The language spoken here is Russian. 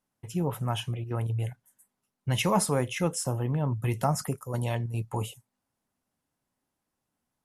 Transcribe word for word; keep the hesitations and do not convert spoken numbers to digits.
мотивов в нашем регионе мира начала свой отсчет со времен британской колониальной эпохи.